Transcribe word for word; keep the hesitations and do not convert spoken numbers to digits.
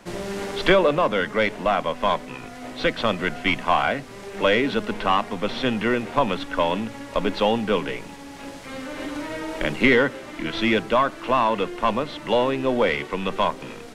Still another great lava fountain, six hundred feet high, plays at the top of a cinder and pumice cone of its own building. And here you see a dark cloud of pumice blowing away from the fountain.